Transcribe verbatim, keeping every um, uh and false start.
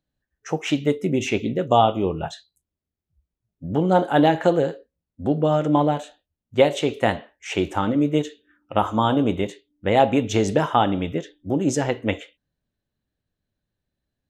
çok şiddetli bir şekilde bağırıyorlar. Bundan alakalı bu bağırmalar gerçekten şeytani midir, rahmani midir veya bir cezbe hali midir? Bunu izah etmek